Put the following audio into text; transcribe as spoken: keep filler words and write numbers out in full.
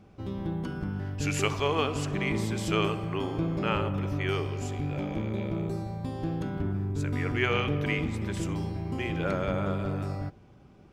Sus ojos grises son una preciosidad. Se me volvió triste su mirar.